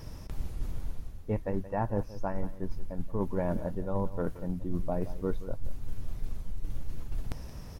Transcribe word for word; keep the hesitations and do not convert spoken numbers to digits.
If a data scientist can program, a developer can do vice versa.